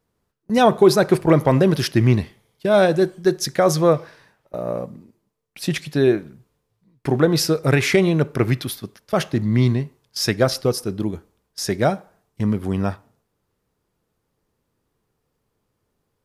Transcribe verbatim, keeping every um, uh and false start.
няма кой знае какъв проблем, пандемията ще мине. Тя е, дет, дет се казва, а, всичките проблеми са решение на правителствата. Това ще мине, сега ситуацията е друга. Сега имаме война.